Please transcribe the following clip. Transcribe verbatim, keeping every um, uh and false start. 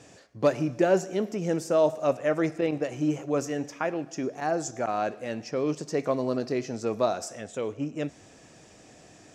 But he does empty himself of everything that he was entitled to as God and chose to take on the limitations of us. And so he empties